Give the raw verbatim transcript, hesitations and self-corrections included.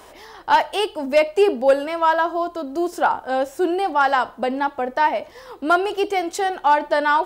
एक व्यक्ति बोलने वाला हो तो दूसरा सुनने वाला बनना पड़ता है। मम्मी की टेंशन और तनाव